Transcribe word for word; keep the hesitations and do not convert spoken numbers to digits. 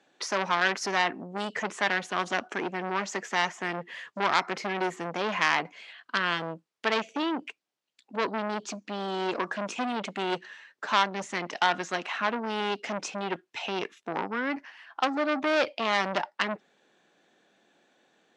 so hard so that we could set ourselves up for even more success and more opportunities than they had. Um, but I think what we need to be or continue to be cognizant of is like, how do we continue to pay it forward a little bit? And I'm